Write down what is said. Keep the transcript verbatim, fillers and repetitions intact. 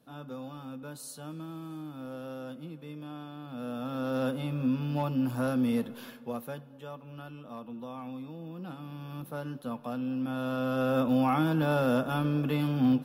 أبواب السماء بماء منهمر وفجرنا الأرض عيونا فالتقى الماء على أمر